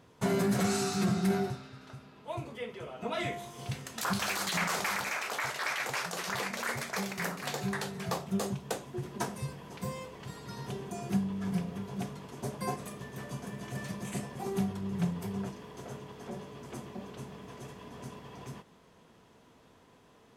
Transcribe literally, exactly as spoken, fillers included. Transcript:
音具原料は生ゆう